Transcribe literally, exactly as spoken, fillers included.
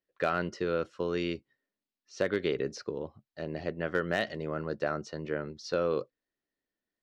gone to a fully segregated school and had never met anyone with Down syndrome. So